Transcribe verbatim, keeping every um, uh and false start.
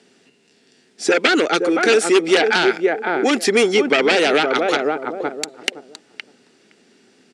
Sebano akunkansie bia a wontumi yi baba yara akwa